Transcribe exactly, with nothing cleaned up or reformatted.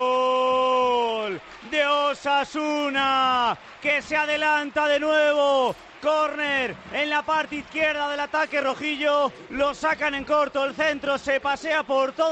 de Osasuna, que se adelanta de nuevo. Córner en la parte izquierda del ataque rojillo, lo sacan en corto, el centro se pasea por todo.